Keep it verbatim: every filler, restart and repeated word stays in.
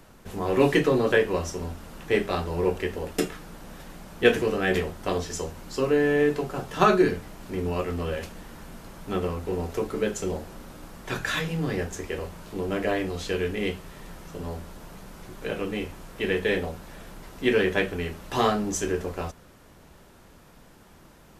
まあロケットのタイプはそのペーパーのロケットやったことないでよ、楽しそう。それとかタグにもあるので、なんだろう、この特別の高いのやつけど、その長いのシェルにそのベロに入れてのいろいろタイプにパンするとか。